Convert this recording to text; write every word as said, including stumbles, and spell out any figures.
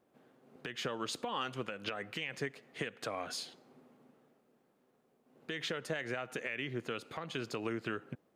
Big Show responds with a gigantic hip toss. Big Show tags out to Eddie, who throws punches to Luther.